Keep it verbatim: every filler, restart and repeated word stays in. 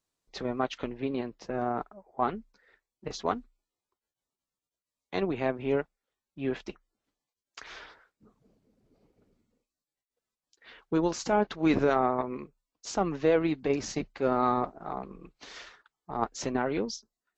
to a much convenient uh, one, this one. And we have here U F T. We will start with um, some very basic uh, um, uh, scenarios.